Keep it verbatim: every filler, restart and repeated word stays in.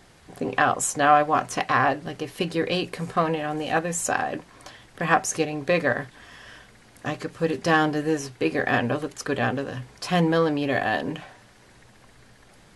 something else. Now I want to add like a figure eight component on the other side, perhaps getting bigger. I could put it down to this bigger end. Oh, let's go down to the ten millimeter end.